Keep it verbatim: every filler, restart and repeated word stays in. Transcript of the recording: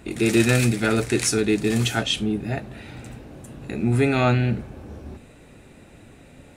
They didn't develop it, so they didn't charge me that. And moving on,